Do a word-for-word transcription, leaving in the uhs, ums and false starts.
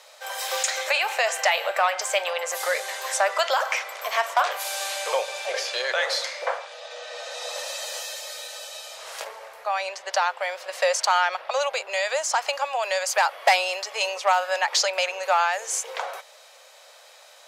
For your first date, we're going to send you in as a group. So good luck and have fun. Cool. Thanks. Thanks. Going into the dark room for the first time, I'm a little bit nervous. I think I'm more nervous about banging into things rather than actually meeting the guys.